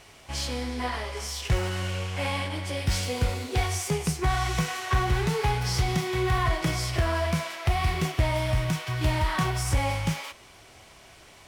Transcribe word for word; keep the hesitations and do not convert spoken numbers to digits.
I destroy an addiction. Yes, it's mine. I'm an election. I destroy anything. Yeah, I'm set.